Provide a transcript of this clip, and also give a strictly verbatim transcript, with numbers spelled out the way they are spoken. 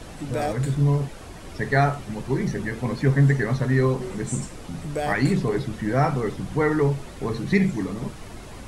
Claro, Back. ese es uno, se queda, como tú dices, yo he conocido gente que no ha salido de su Back. país o de su ciudad o de su pueblo o de su círculo, ¿no?